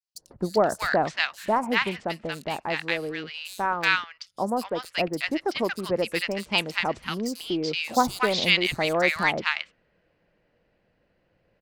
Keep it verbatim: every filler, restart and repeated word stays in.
the work. So that has been something that I've really found almost like as a difficulty, but at the same time, it's helped me to question and reprioritize